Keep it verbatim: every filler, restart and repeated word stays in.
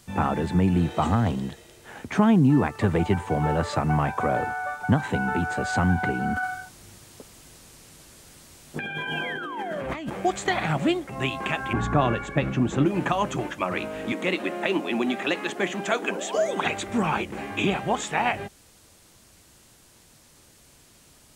powders may leave behind. Try new activated formula Sun Micro. Nothing beats a sun clean. Hey, what's that, Alvin? The Captain Scarlet Spectrum Saloon car torch, Murray. You get it with Penguin when you collect the special tokens. Oh, that's bright. Here, what's that?